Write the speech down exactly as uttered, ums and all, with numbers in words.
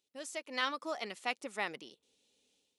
Most economical and effective remedy.